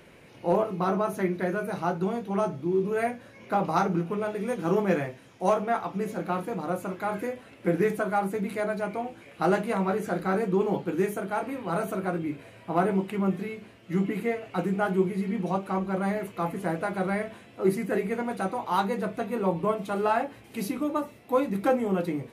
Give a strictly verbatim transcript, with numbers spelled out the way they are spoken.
और बार बार सैनिटाइजर से हाथ धोएं, थोड़ा दूर दूर है का बाहर बिल्कुल ना निकले, घरों में रहें। और मैं अपनी सरकार से, भारत सरकार से, प्रदेश सरकार से भी कहना चाहता हूं, हालांकि हमारी सरकारें दोनों, प्रदेश सरकार भी, भारत सरकार भी, हमारे मुख्यमंत्री यूपी के आदित्यनाथ योगी जी भी बहुत काम कर रहे हैं, काफी सहायता कर रहे हैं। और इसी तरीके से मैं चाहता हूं आगे जब तक ये लॉकडाउन चल रहा है किसी को बस कोई दिक्कत नहीं होना चाहिए।